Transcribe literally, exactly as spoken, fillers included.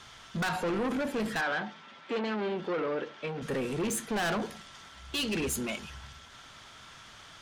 Bajo luz reflejada tiene un color entre gris claro y gris medio.